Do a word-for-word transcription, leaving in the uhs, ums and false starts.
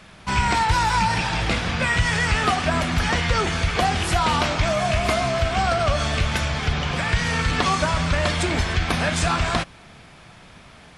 Shut up!